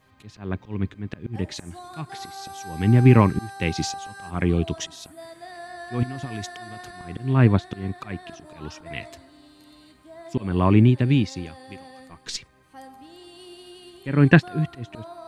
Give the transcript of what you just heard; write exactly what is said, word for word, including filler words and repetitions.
kesällä kolmekymmentäyhdeksän kaksissa Suomen ja Viron yhteisissä sotaharjoituksissa, joihin osallistuivat maiden laivastojen kaikki sukellusveneet. Suomella oli niitä viisi ja Virolla kaksi. Kerroin tästä yhteistyöstä